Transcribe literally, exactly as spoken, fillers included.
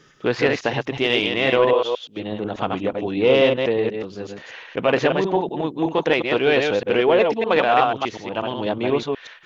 Tú decías, esta gente tiene dinero, viene de una familia pudiente, entonces me parecía muy, muy, muy contradictorio eso, pero igual a ti me agradaba muchísimo, éramos muy amigos